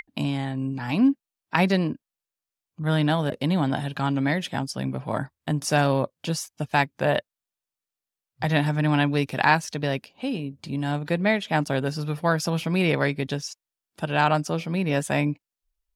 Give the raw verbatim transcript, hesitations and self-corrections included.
nine. I didn't really know that anyone that had gone to marriage counseling before. And so just the fact that I didn't have anyone we could ask to be like, hey, do you know of a good marriage counselor? This was before social media where you could just put it out on social media saying,